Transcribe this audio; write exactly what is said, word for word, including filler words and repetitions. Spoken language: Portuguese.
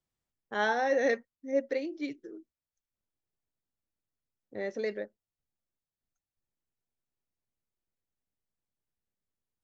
Ah, é repreendido. É, você lembra?